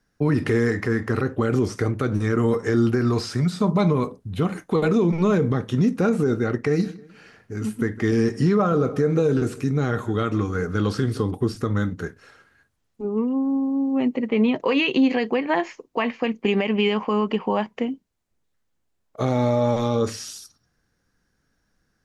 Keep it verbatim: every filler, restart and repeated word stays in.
Uy, qué, qué, qué recuerdos, qué antañero. El de los Simpson, bueno, yo recuerdo uno de maquinitas de, de arcade, este, que iba a la tienda de la esquina a jugarlo de, de los Simpson, justamente. Uh, entretenido. Oye, ¿y recuerdas cuál fue el primer videojuego que jugaste? Ah,